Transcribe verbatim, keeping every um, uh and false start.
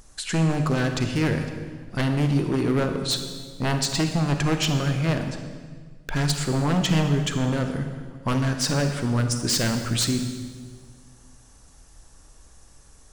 Extremely glad to hear it, I immediately arose, and taking a torch in my hand, passed from one chamber to another, on that side from whence the sound proceeded.